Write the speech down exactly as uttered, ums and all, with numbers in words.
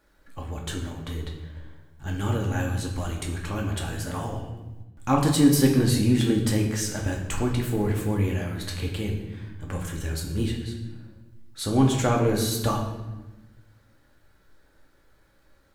of what Tuno did, and not allow his body to acclimatise at all. Altitude sickness usually takes about twenty-four to forty-eight hours to kick in above three thousand metres. So once travellers stop